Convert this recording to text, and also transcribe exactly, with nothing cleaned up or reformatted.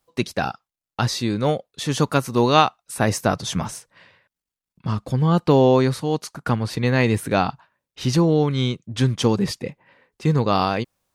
ってきた足湯の就職活動が再スタートします。まあこの後予想つくかもしれないですが、非常に順調でして。っていうのが、